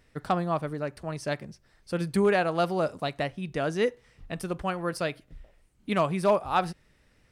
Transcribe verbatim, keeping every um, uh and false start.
They're coming off every like twenty seconds. So to do it at a level like that, he does it, and to the point where it's like, you know, he's obviously